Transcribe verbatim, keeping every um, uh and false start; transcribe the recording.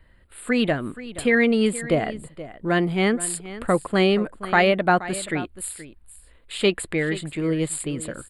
Freedom, Freedom. Tyranny is dead. dead. Run hence, Run hence proclaim, proclaim, cry it about the streets. About the streets. Shakespeare's, Shakespeare's Julius Caesar.